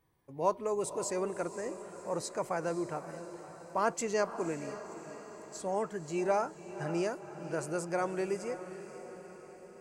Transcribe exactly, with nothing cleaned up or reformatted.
बहुत लोग उसको सेवन करते हैं और उसका फ़ायदा भी उठाते हैं। पांच चीज़ें आपको लेनी है, सौंठ, जीरा, धनिया दस दस ग्राम ले लीजिए,